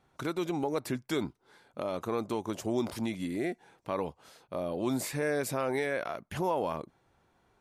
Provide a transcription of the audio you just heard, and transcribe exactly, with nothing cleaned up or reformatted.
그래도 좀 뭔가 들뜬 아, 그런 또 그 좋은 분위기 바로 아, 온 세상의 평화와